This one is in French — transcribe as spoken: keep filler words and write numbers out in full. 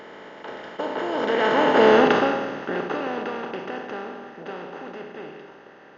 Au cours de la rencontre, le commandant est atteint d'un coup d'épée.